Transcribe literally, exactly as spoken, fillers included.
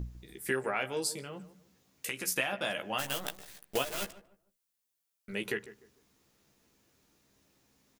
if you're rivals, you know, take a stab at it. Why not? Why not? Make your